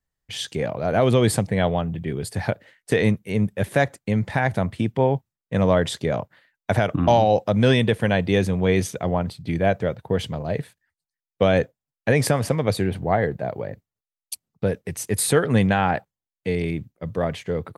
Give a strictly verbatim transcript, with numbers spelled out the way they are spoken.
scale. That, that was always something I wanted to do, was to to in, in affect impact on people in a large scale. I've had mm-hmm. all a million different ideas and ways I wanted to do that throughout the course of my life, but I think some some of us are just wired that way. But it's it's certainly not a a broad stroke